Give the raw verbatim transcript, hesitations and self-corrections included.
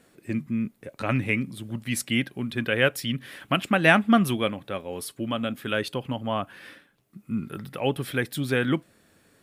hinten ranhängen, so gut wie es geht und hinterherziehen. Manchmal lernt man sogar noch daraus, wo man dann vielleicht doch nochmal das Auto vielleicht zu sehr lupt